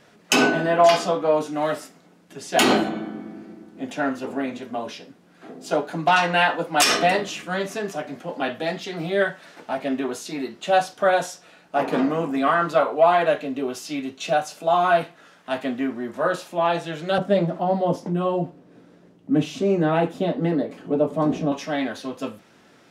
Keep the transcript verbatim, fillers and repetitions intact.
and it also goes north to south in terms of range of motion. So combine that with my bench, for instance. I can put my bench in here. I can do a seated chest press. I can move the arms out wide. I can do a seated chest fly. I can do reverse flies. There's nothing, almost no machine that I can't mimic with a functional trainer. So it's a